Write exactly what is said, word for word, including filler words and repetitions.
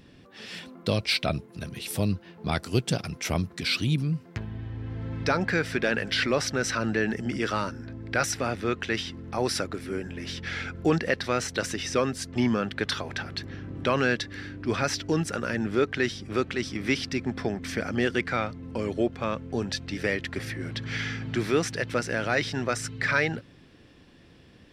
Dort stand nämlich von Mark Rutte an Trump geschrieben: Danke für dein entschlossenes Handeln im Iran. Das war wirklich außergewöhnlich und etwas, das sich sonst niemand getraut hat. Donald, du hast uns an einen wirklich, wirklich wichtigen Punkt für Amerika, Europa und die Welt geführt. Du wirst etwas erreichen, was kein